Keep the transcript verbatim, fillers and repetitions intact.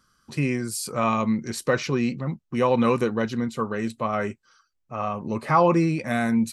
Um, especially, we all know that regiments are raised by uh, locality, and